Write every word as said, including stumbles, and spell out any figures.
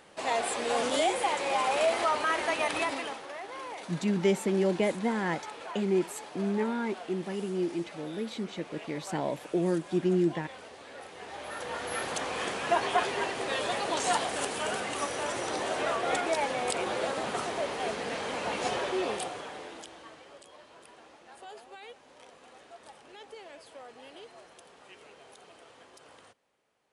Do this and you'll get that. And it's not inviting you into a relationship with yourself or giving you back.